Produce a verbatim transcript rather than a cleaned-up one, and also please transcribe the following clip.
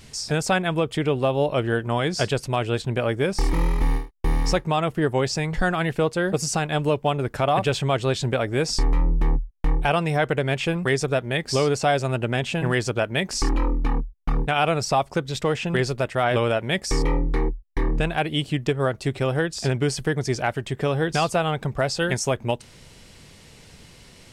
And assign envelope to the level of your noise. Adjust the modulation a bit like this. Select mono for your voicing. Turn on your filter. Let's assign envelope one to the cutoff. Adjust your modulation a bit like this. Add on the hyperdimension. Raise up that mix. Lower the size on the dimension and raise up that mix. Now add on a soft clip distortion. Raise up that drive. Lower that mix. Then add an E Q dip around two kilohertz and then boost the frequencies after two kilohertz. Now let's add on a compressor and select multiple.